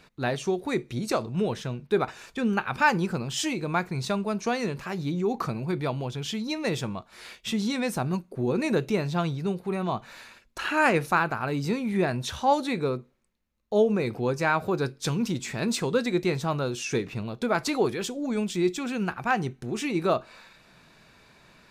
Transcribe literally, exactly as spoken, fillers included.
来说会比较的陌生，对吧？就哪怕你可能是一个 marketing 相关专业的人，他也有可能会比较陌生，是因为什么？是因为咱们国内的电商移动互联网太发达了，已经远超这个欧美国家或者整体全球的这个电商的水平了，对吧？这个我觉得是毋庸置疑，就是哪怕你不是一个